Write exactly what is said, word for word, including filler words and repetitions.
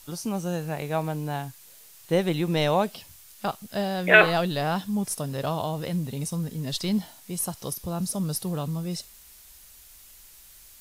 Og så sier jeg, ja, men det vil jo vi også. Ja, eh, vi er alle motstandere av endring sånn innerst inn. Vi setter oss på de samme stolene når vi